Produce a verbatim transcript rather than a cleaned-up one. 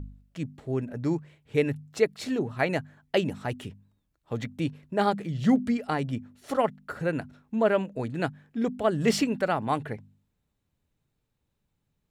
ꯅꯍꯥꯛꯀꯤ ꯐꯣꯟ ꯑꯗꯨ ꯍꯦꯟꯅ ꯆꯦꯛꯁꯤꯜꯂꯨ ꯍꯥꯏꯅ ꯑꯩꯅ ꯍꯥꯏꯈꯤ꯫ ꯍꯧꯖꯤꯛꯇꯤ ꯅꯍꯥꯛ ꯌꯨ. ꯄꯤ. ꯑꯥꯏ. ꯒꯤ ꯐ꯭ꯔꯣꯗ ꯈꯔꯅ ꯃꯔꯝ ꯑꯣꯏꯗꯨꯅ ꯂꯨꯄꯥ ꯂꯤꯁꯤꯡ ꯇꯔꯥ ꯃꯥꯡꯈ꯭ꯔꯦ꯫